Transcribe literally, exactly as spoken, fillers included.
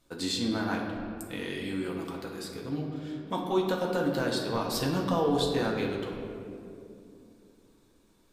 自信がないというような方ですけども、まあ、こういった方に対しては背中を押してあげると。